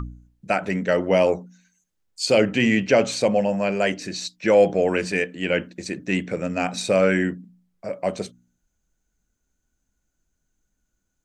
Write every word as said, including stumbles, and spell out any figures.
that didn't go well. So do you judge someone on their latest job, or is it, you know, is it deeper than that? So I, I just